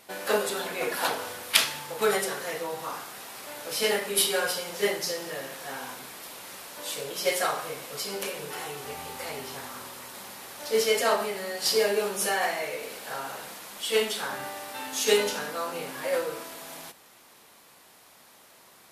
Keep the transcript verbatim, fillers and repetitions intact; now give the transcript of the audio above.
根本就还没有看完，我不能讲太多话。我现在必须要先认真的呃选一些照片，我先给你们看一个，看一下啊。这些照片呢是要用在呃宣传宣传方面，还有。